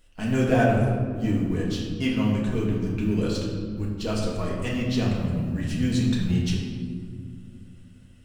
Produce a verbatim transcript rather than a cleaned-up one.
I know that of you which, even on the code of the duelist, would justify any gentleman refusing to meet you.